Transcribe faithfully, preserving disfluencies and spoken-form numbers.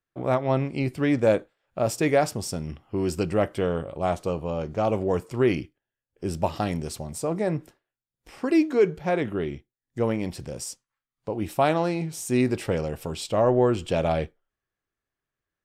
that one E three that uh, Stig Asmussen, who is the director last of uh, God of War three, is behind this one. So again, pretty good pedigree going into this. But we finally see the trailer for Star Wars Jedi.